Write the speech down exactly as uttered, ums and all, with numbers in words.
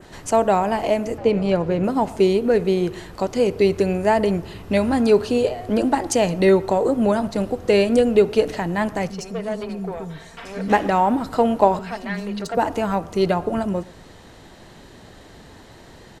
Sau đó là em sẽ tìm hiểu về mức học phí, bởi vì có thể tùy từng gia đình. Nếu mà nhiều khi những bạn trẻ đều có ước muốn học trường quốc tế nhưng điều kiện khả năng tài chính về gia đình của bạn đó mà không có khả năng để cho các bạn theo học thì đó cũng là một